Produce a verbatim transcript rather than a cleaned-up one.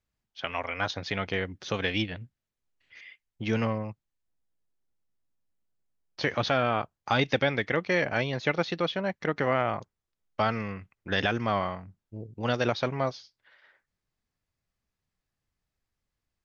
O sea, no renacen, sino que sobreviven. Y uno, sí, o sea, ahí depende. Creo que ahí en ciertas situaciones creo que va, van, el alma, una de las almas,